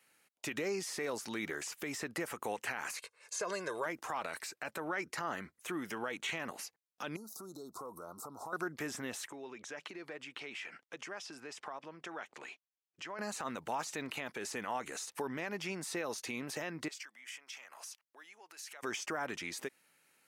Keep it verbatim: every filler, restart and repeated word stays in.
Today's sales leaders face a difficult task, selling the right products at the right time through the right channels. A new three-day program from Harvard Business School Executive Education addresses this problem directly. Join us on the Boston campus in August for Managing Sales Teams and Distribution Channels, where you will discover strategies that